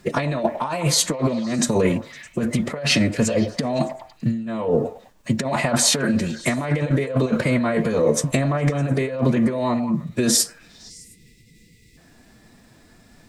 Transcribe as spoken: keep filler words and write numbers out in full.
I know I struggle mentally with depression because I don't know. I don't have certainty. Am I going to be able to pay my bills? Am I going to be able to go on this